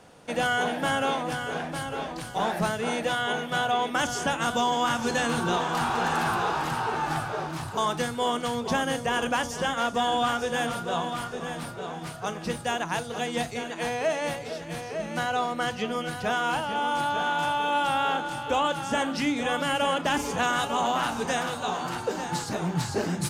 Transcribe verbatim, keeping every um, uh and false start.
آفریدن مرا آفریدن مرا مست ابا عبدالله خادم و نوکر در بست ابا عبدالله آن که در حلقه این عشق مرا مجنون کرد داد زنجیر مرا دست ابا عبدالله